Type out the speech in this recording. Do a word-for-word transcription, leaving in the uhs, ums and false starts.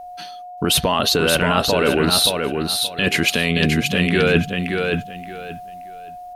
response to that, response and I thought it was, I thought it was interesting, interesting, and good, and good, and good, and good.